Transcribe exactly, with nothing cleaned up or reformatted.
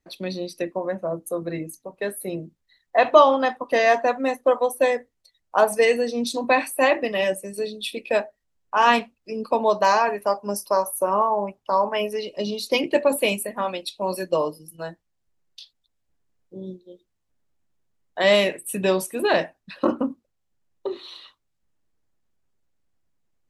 Ótimo a gente ter conversado sobre isso, porque assim, é bom, né? Porque é até mesmo para você, às vezes a gente não percebe, né? Às vezes a gente fica, ai, incomodado e tal com uma situação e tal, mas a gen- a gente tem que ter paciência realmente com os idosos, né? Uhum. É, se Deus quiser.